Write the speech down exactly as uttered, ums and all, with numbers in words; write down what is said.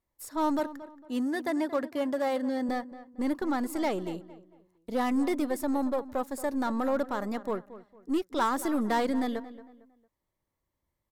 Homework ഇന്ന് തന്നെ കൊടുക്കേണ്ടതായിരുന്നു എന്ന് നിനക്ക് മനസ്സിലായില്ലേ? രണ്ട് ദിവസം മുമ്പ് പ്രൊഫസർ നമ്മളോട് പറഞ്ഞപ്പോൾ നീ ക്ലാസ്സിൽ ഉണ്ടായിരുന്നല്ലോ.